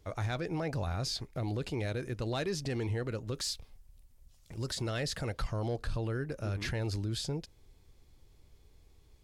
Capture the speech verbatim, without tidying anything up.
I have it in my glass. I'm looking at it. it the light is dim in here, but it looks it looks nice, kind of caramel colored, uh, mm-hmm. translucent.